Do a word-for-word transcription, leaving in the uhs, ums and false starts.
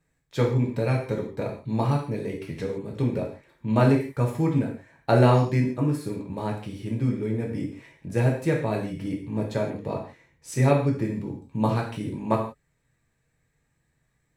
ꯆꯍꯨꯝ ꯇꯔꯥꯇꯔꯨꯛꯇ ꯃꯍꯥꯛꯅ ꯂꯩꯈꯤꯗ꯭ꯔꯕ ꯃꯇꯨꯡꯗ ꯃꯂꯤꯛ ꯀꯐꯨꯔꯅ ꯑꯂꯥꯎꯗꯤꯟ ꯑꯃꯁꯨꯡ ꯃꯍꯥꯛꯀꯤ ꯍꯤꯟꯗꯨ ꯂꯣꯏꯅꯕꯤ ꯓꯇꯌꯄꯥꯂꯤꯒꯤ ꯃꯆꯥꯅꯨꯄꯥ ꯁꯤꯍꯥꯕꯨꯗꯗꯤꯟꯕꯨ ꯃꯍꯥꯛꯀꯤ ꯃꯛ